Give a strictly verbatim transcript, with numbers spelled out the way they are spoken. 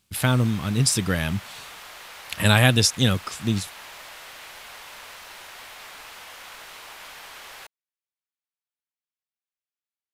found him on Instagram, and I had this, you know, these